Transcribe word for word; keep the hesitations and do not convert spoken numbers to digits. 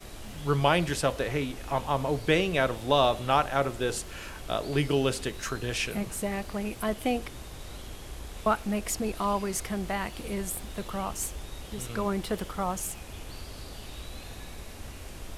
remind yourself that, hey, I'm, I'm obeying out of love, not out of this uh, legalistic tradition. Exactly. I think what makes me always come back is the cross, is mm-hmm. going to the cross.